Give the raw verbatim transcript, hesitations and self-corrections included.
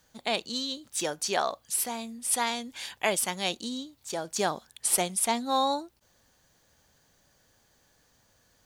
二一九九三三二三二一九九三三哦。